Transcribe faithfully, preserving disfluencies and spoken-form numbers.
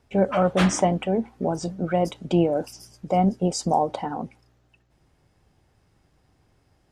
The major urban centre was Red Deer, then a small town.